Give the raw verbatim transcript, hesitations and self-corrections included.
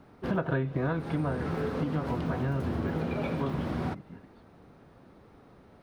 Es la tradicional quema del castillo acompañada de diversos fuegos artificiales.